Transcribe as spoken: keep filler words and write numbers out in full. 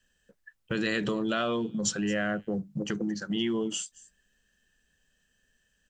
Entonces dejé todo a un lado, no salía con- mucho con mis amigos.